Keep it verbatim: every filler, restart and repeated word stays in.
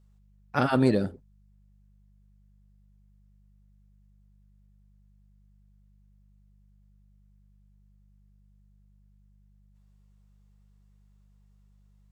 Ah, mira.